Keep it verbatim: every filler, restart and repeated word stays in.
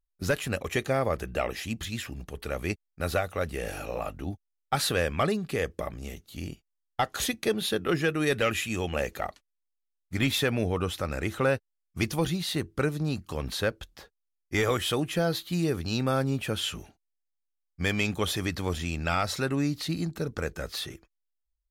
začne očekávat další přísun potravy na základě hladu a své malinké paměti a křikem se dožaduje dalšího mléka. Když se mu ho dostane rychle, vytvoří si první koncept, jehož součástí je vnímání času. Miminko si vytvoří následující interpretaci.